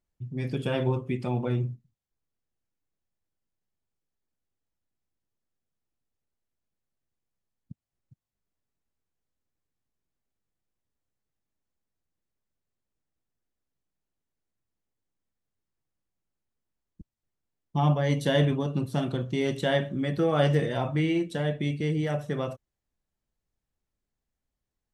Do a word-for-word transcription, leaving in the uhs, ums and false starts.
मैं तो चाय बहुत पीता हूँ भाई। हाँ भाई, चाय भी बहुत नुकसान करती है। चाय मैं तो अभी चाय पी के ही आपसे बात